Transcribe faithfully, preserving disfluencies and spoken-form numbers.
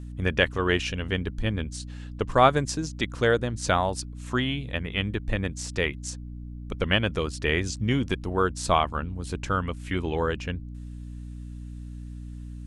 In the Declaration of Independence, the provinces declare themselves free and independent states. But the men of those days knew that the word sovereign was a term of feudal origin.